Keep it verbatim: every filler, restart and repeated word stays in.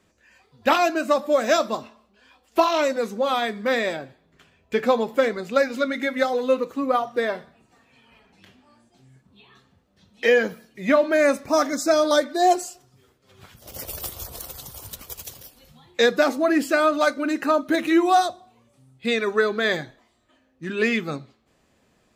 Diamonds are forever. Fine as wine, man, to come of famous. Ladies, let me give y'all a little clue out there. If your man's pockets sound like this, if that's what he sounds like when he come pick you up, he ain't a real man. You leave him.